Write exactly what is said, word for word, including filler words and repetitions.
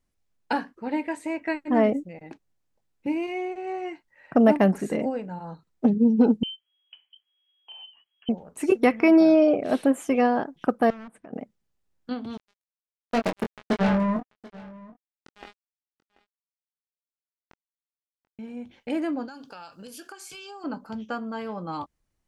あ、これが正解なんはい。ですね。へえ、こんななんかす感じで。ごいな。私次逆もなんか、に私が答えますかね。うんうん。えー、えーでもなんか難しいような簡単なような